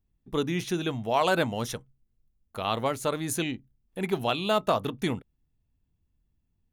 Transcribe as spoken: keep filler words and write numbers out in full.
പ്രതീക്ഷിച്ചതിലും വളരെ മോശം! കാർ വാഷ് സർവീസിൽ എനിക്ക് വല്ലാത്ത അതൃപ്തിയുണ്ട്.